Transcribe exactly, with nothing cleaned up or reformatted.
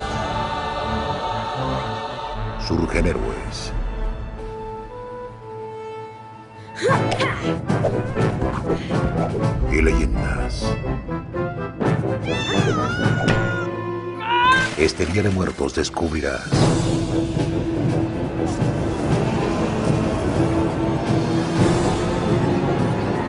Surgen héroes. Y leyendas. Este Día de Muertos descubrirás